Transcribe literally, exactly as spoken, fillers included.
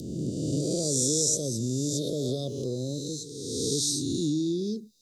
trazer essas músicas já prontas e